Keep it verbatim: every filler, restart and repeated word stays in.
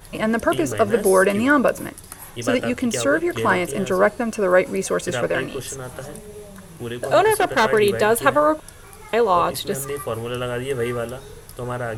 and the purpose of the board and the ombudsman, so that you can serve your clients and direct them to the right resources for their needs. The owner of a property does have a requirement by law to disclose